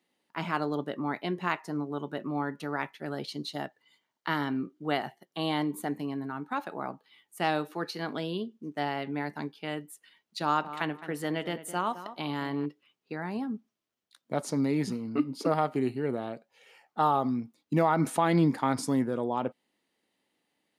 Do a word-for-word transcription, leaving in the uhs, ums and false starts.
I had a little bit more impact and a little bit more direct relationship um, with, and something in the nonprofit world. So fortunately, the Marathon Kids job kind of presented itself, and here I am. That's amazing. I'm so happy to hear that. Um, you know, I'm finding constantly that a lot of